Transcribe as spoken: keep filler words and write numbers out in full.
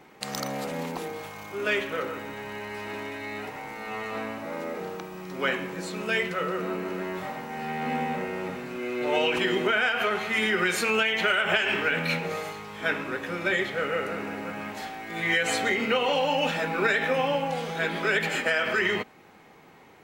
Later, when it's later, all you ever hear is later, Henrik, Henrik, later. Yes, we know, Henrik, oh, Henrik, every